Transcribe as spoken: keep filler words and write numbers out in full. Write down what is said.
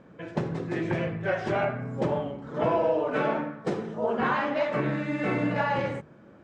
Sie sind der Schöpfung Krone und eine Flügel ist